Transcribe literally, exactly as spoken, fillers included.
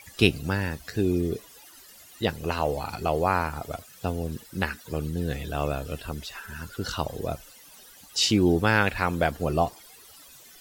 เก่งมากคืออย่างเราอะเราว่าแบบเราหนักเราเหนื่อยเราแบบเราทำช้าคือเขาแบบชิลมากทำแบบหัวเราะ